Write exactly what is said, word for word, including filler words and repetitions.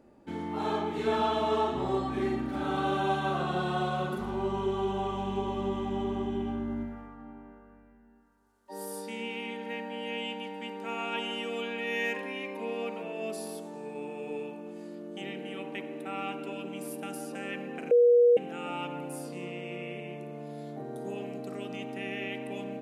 Abbiamo peccato. Sì, le mie iniquità io le riconosco. Il mio peccato mi sta sempre dinanzi. Contro di te,